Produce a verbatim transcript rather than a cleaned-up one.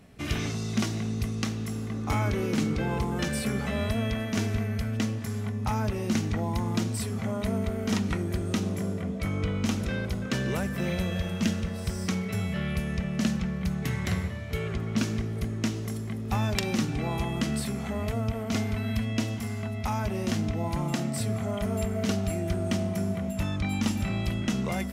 I didn't want to hurt, I didn't want to hurt you like this. I didn't want to hurt, I didn't want to hurt you like